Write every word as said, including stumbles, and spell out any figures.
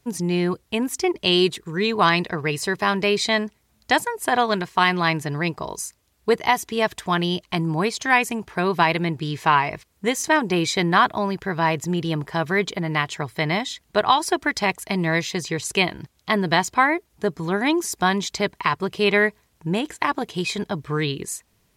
New Instant Age Rewind Eraser Foundation doesn't settle into fine lines and wrinkles. With S P F twenty and moisturizing Pro Vitamin B five, this foundation not only provides medium coverage and a natural finish, but also protects and nourishes your skin. And the best part? The blurring sponge tip applicator makes application a breeze.